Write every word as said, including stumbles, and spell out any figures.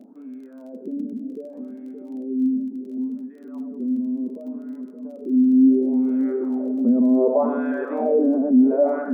صراط الذين أنعمت